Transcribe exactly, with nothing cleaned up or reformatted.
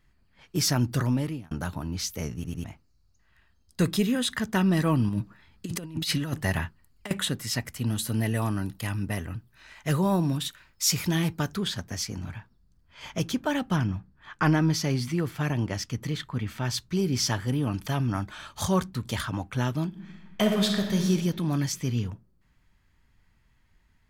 Ήσαν τρομεροί ανταγωνιστές. Το κυρίως κατά μερών μου ήταν υψηλότερα, έξω της ακτίνος των ελαιώνων και αμπέλων. Εγώ όμως συχνά επατούσα τα σύνορα. Εκεί παραπάνω, ανάμεσα εις δύο φάραγγας και τρεις κορυφάς πλήρης αγρίων θάμνων, χόρτου και χαμοκλάδων, έβοσκα τα γύρια του μοναστηρίου.